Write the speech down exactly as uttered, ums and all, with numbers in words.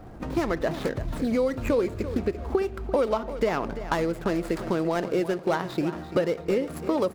Hammer Dasher, it's your choice to keep it quick or locked down. i O S twenty-six point one isn't flashy, but it is full of